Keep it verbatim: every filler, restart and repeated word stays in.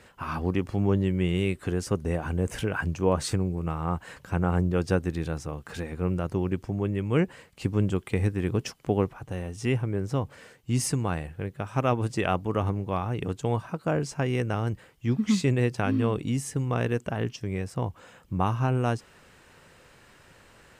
아, 우리 부모님이 그래서 내 아내들을 안 좋아하시는구나. 가난한 여자들이라서. 그래, 그럼 나도 우리 부모님을 기분 좋게 해드리고 축복을 받아야지 하면서 이스마엘, 그러니까 할아버지 아브라함과 여종 하갈 사이에 낳은 육신의 자녀 이스마엘의 딸 중에서 마할라